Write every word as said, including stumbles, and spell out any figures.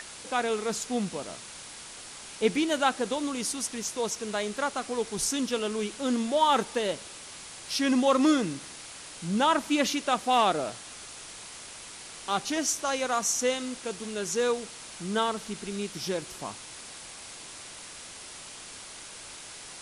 care îl răscumpără. E bine, dacă Domnul Iisus Hristos, când a intrat acolo cu sângele Lui în moarte și în mormânt, n-ar fi ieșit afară, acesta era semn că Dumnezeu n-ar fi primit jertfa.